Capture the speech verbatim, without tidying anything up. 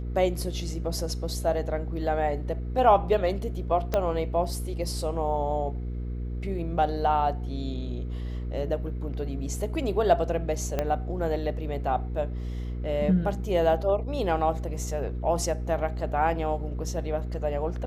penso ci si possa spostare tranquillamente, però ovviamente ti portano nei posti che sono più imballati eh, da quel punto di vista, e quindi quella potrebbe essere la- una delle prime tappe. Eh, Mm. partire da Taormina una volta che si, o si atterra a Catania o comunque si arriva a Catania col